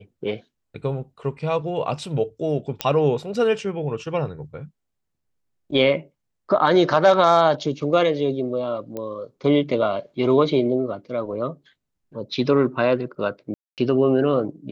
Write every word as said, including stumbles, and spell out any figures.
예. 네, 그럼 그렇게 하고 아침 먹고 그럼 바로 성산일출봉으로 출발하는 건가요? 예. 그, 아니, 가다가 저 중간에 저기 뭐야, 뭐, 들릴 때가 여러 곳이 있는 것 같더라고요. 뭐 지도를 봐야 될 것 같은데, 지도 보면은